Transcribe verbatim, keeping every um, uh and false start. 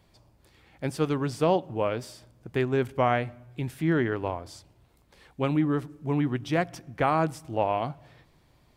And so the result was that they lived by inferior laws. When we, re- when we reject God's law,